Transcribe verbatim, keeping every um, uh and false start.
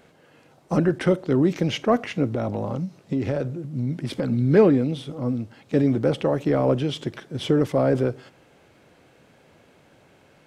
undertook the reconstruction of Babylon. He had he spent millions on getting the best archaeologists to certify the